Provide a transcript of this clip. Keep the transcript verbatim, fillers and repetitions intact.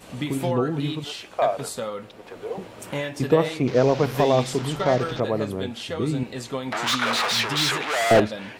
before each episode. And então assim, ela vai falar sobre um cara que trabalha no F B I.